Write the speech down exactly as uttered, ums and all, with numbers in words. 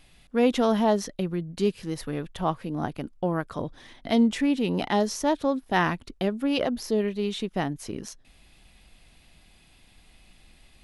Rachel has a ridiculous way of talking like an oracle and treating as settled fact every absurdity she fancies.